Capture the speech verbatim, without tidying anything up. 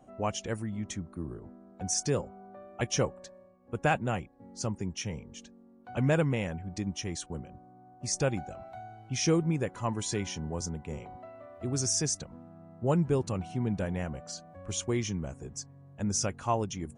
watched every YouTube guru, and still, I choked. But that night, something changed. I met a man who didn't chase women. He studied them. He showed me that conversation wasn't a game. It was a system, one built on human dynamics, persuasion methods, and the psychology of